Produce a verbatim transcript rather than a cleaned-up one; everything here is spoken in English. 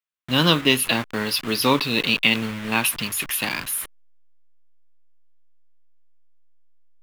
None of these efforts resulted in any lasting success.